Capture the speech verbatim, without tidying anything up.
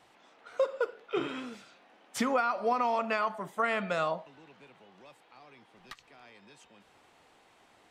Two out, one on now for Franmil. A little bit of a rough outing for this guy in this one.